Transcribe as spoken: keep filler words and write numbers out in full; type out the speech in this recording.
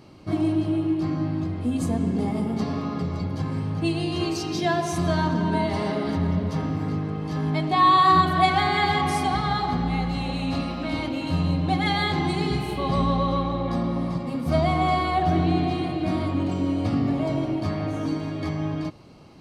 He's a man, he's just a man, and I've had so many, many men before, in very many ways.